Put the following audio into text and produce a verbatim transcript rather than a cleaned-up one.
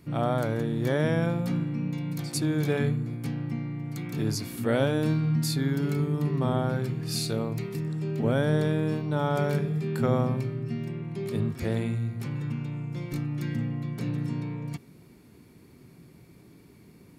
I am today is a friend to myself when I come in pain.